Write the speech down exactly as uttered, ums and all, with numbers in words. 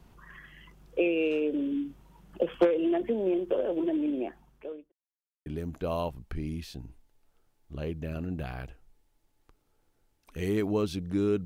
eh, fue el nacimiento de una niña. He limped off a piece and laid down and died. It was a good